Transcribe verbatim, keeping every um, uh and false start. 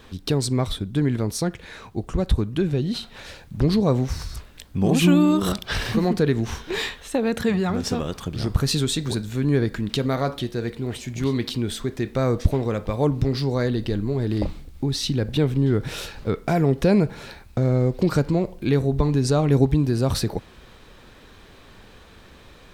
quinze mars deux mille vingt-cinq au cloître de Vailly. Bonjour à vous. Bonjour. Comment allez-vous ? Ça va très bien. Bah, ça va très bien. Je précise aussi que vous êtes venu avec une camarade qui est avec nous en studio mais qui ne souhaitait pas prendre la parole. Bonjour à elle également. Elle est aussi la bienvenue euh, à l'antenne. Euh, concrètement, les Robins des Arts, les Robines des Arts, c'est quoi ?